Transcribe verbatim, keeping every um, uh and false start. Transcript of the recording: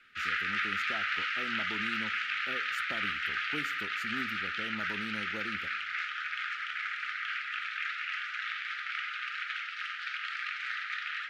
si è tenuto in scacco Emma Bonino, è sparito. Questo significa che Emma Bonino è guarita.